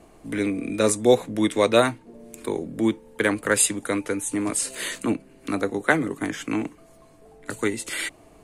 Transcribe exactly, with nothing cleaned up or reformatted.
блин, даст бог, будет вода, то будет прям красивый контент сниматься. Ну, на такую камеру, конечно, но какой есть.